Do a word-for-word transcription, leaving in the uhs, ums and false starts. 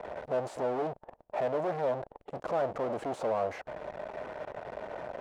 Then slowly, hand over hand, he climbed toward the fuselage.